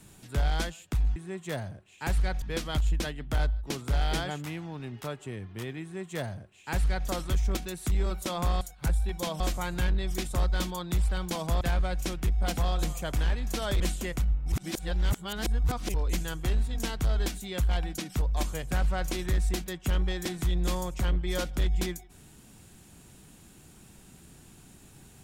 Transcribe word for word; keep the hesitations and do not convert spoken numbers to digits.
گذشت بریز جشن. اسقر ببخشید اگه بد گذشت و میمونیم تا که بریز جشن. اسقر تازه شده سی و چهار هستی باها فنن نویس آدم ها نیستن باها دعوت شدی پس حال امشب نرید زایی بشه یا نفت من از باخی و اینم بنزین نداره چیه خریدی تو آخه تفردی رسیده کم بریزی نو کم بیاد بگیر